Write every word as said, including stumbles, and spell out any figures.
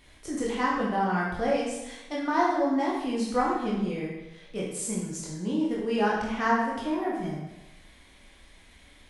since it happened on our place, and my little nephews brought him here. It seems to me that we ought to have the care of him."